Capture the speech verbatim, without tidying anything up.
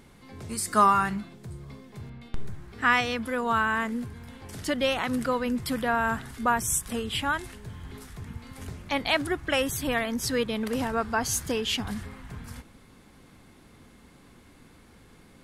He's gone. Hi everyone. Today I'm going to the bus station. And every place here in Sweden we have a bus station.